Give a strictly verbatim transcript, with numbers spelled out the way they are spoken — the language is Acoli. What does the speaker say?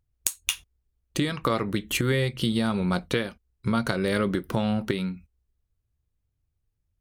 Tyen kot obicwe ki yamo matek ma kalele obipong piny.